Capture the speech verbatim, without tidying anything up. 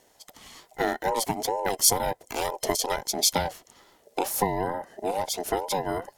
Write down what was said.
uh, understanding like setup and testing out some stuff before we have some friends over